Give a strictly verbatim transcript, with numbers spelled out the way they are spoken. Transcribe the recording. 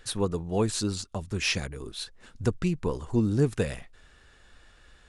were the voices of the shadows, the people who lived there.